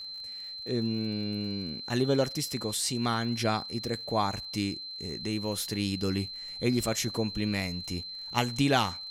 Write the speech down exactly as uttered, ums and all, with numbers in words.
Ehm, a livello artistico si mangia i tre quarti eh, dei vostri idoli, e gli faccio i complimenti, al di là